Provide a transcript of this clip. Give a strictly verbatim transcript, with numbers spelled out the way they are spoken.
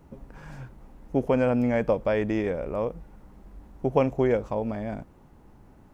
กูควรจะทำยังไงต่อไปดีอ่ะแล้วกูควรคุยกับเขาไหมอ่ะ